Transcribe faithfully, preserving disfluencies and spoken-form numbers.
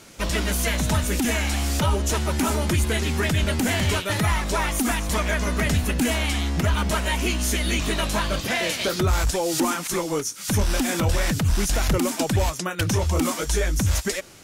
Up in the sense once again. Old chopper power, we steady bringing the pain. Got the live wire smash, forever ready for dead. Nothing but the heat shit leaking up out the pen. It's them live old rhyme flowers from the L O N. We stack a lot of bars, man, and drop a lot of gems. Spit